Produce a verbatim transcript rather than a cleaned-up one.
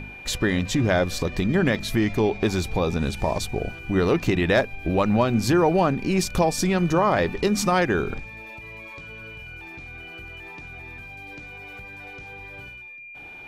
experience you have selecting your next vehicle is as pleasant as possible. We are located at one one zero one East Coliseum Drive in Snyder.